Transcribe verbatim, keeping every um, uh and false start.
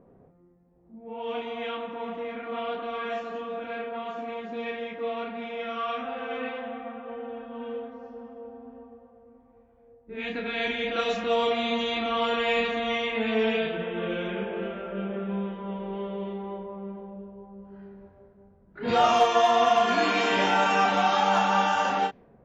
Quoniam confirmata est super nos misericordia eius, et veritas Domini male